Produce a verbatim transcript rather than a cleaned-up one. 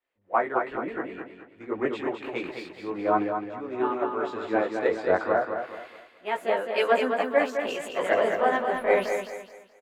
wider community, the original case, Giuliani, Giuliani versus United States, is that correct? Yes, it, it wasn't the first case, but it was one of the first